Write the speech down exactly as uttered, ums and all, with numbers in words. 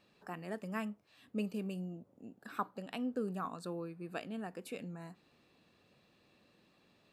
cả đấy là tiếng Anh. Mình thì mình học tiếng Anh từ nhỏ rồi, vì vậy nên là cái chuyện mà